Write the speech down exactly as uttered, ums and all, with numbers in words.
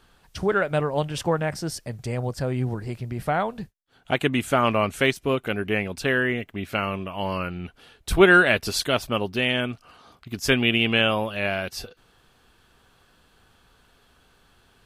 Twitter at metal underscore Nexus, and Dan will tell you where he can be found. I can be found on Facebook under Daniel Terry. I can be found on Twitter at Discuss Metal Dan. You can send me an email at